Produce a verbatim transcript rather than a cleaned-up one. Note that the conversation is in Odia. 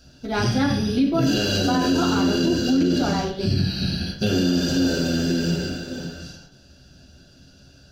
ରାଜା ବୁଲି ପଡ଼ି ବାଘ ଆଡ଼କୁ ଗୁଳି ଚଳାଇଲେ।